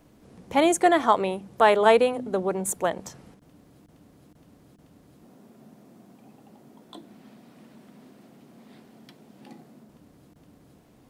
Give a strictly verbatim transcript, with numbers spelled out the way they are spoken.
Penny's going to help me by lighting the wooden splint.